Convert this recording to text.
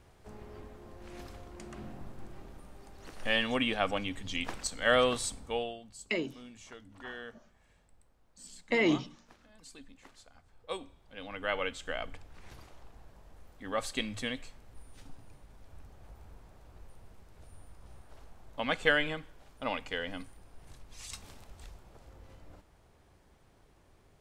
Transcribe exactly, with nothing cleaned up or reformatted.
And what do you have on you, Khajiit? Some arrows, some gold, some hey. moon sugar, skooma, hey. and sleeping tree sap. Oh, I didn't want to grab what I just grabbed. Your rough skin tunic. Oh, am I carrying him? I don't want to carry him.